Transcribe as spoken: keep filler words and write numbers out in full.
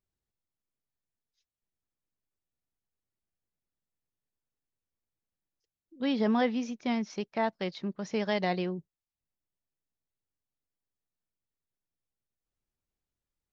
Oui, j'aimerais visiter un de ces quatre et tu me conseillerais d'aller où?